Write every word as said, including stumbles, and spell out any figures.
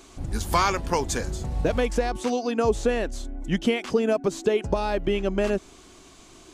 It's violent protest. That makes absolutely no sense. You can't clean up a state by being a menace.